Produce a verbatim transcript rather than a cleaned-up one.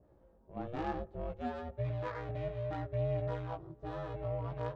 ولا تجادل عن الذين يختارون